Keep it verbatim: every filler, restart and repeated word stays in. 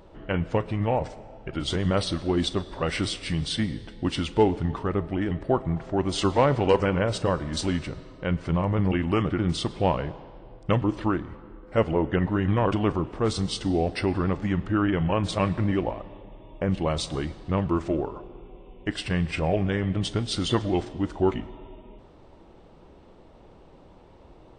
and fucking off. It is a massive waste of precious gene seed, which is both incredibly important for the survival of an Astartes legion, and phenomenally limited in supply. Number three. Hevlog and Grimnar deliver presents to all children of the Imperium on Sanguinilat. And lastly, number four. Exchange all named instances of Wolf with Corki.